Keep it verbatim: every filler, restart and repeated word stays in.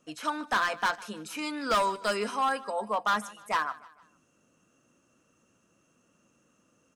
涌大白田村路對開嗰個巴士站。